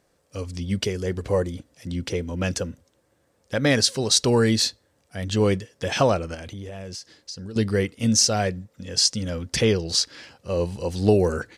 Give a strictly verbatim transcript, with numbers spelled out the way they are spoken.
of the U K Labour Party and U K momentum. That man is full of stories. I enjoyed the hell out of that. He has some really great inside, you know, tales of, of lore